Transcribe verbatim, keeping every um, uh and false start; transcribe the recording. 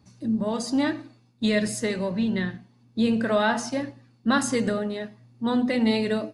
en Bosnia y Herzegovina y en Croacia, Macedonia, Montenegro